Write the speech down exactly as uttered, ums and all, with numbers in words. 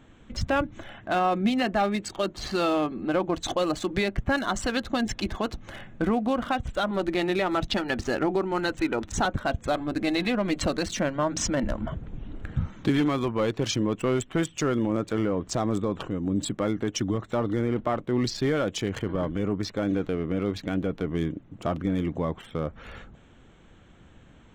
და მინდა დავიწყოთ როგორც ყველა სუბიექტთან, ასევე თქვენც კითხოთ, როგორ ხართ წარმოდგენილი ამ არჩევნებზე, როგორ მონაწილეობთ, სად ხართ წარმოდგენილი, რომ იცოდეს ჩვენმა მსმენელმა. დიდი მადლობა ეთერში მოწვევისთვის. ჩვენ მონაწილეობთ სამოცდაოთხივე მუნიციპალიტეტში, გვაქვს წარდგენილი პარტიული სია, რაც შეეხება მერობის კანდიდატები, მერობის კანდიდატები წარდგენილი გვაქვს